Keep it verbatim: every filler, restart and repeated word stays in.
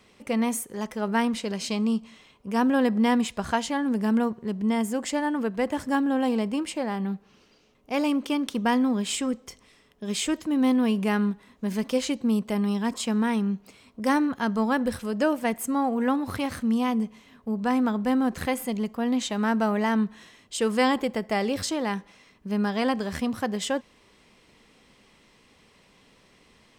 להיכנס לקרביים של השני, גם לא לבני המשפחה שלנו וגם לא לבני הזוג שלנו, ובטח גם לא לילדים שלנו. אלא אם כן קיבלנו רשות. רשות ממנו היא גם מבקשת מאיתנו יראת שמיים. גם הבורא בכבודו ובעצמו הוא לא מוכיח מיד. הוא בא עם הרבה מאוד חסד לכל נשמה בעולם שעוברת את התהליך שלה ומראה לה דרכים חדשות.